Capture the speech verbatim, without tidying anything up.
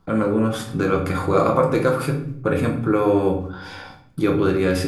en algunos de los que he jugado. Aparte de Cuphead, por ejemplo, yo podría decir